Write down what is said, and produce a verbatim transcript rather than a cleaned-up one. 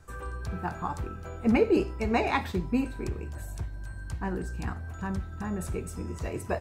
without coffee. It may be, it may actually be three weeks. I lose count. Time, time escapes me these days, but